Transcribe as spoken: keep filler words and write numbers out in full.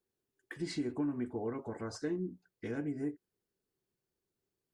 Krisi ekonomiko orokorraz gain, hedabideek